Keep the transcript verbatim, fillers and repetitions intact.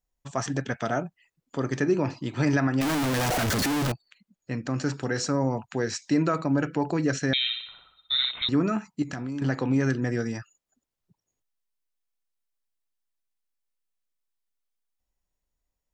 fácil de preparar, porque te digo, igual en la mañana no me da tanto tiempo. Entonces, por eso, pues tiendo a comer poco, ya sea desayuno y también la comida del mediodía.